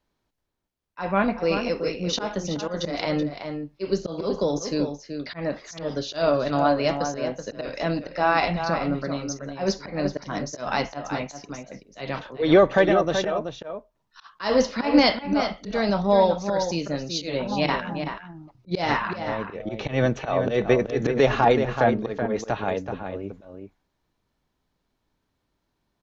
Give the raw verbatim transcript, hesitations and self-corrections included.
Ironically, Ironically it, we, we shot this we in shot Georgia, Georgia, and and it was the locals, was the locals who, who kind of stole the show in a lot of the episodes. And the guy, and I don't remember names. I was pregnant at the time, so I that's my excuse. I don't. Well, you were pregnant on the show. The show. I was pregnant, I was pregnant during the whole, during the whole first season, first season shooting. Oh, yeah, yeah, yeah, yeah. yeah. You can't even tell. They they they, they, they hide, they hide like ways to hide the belly.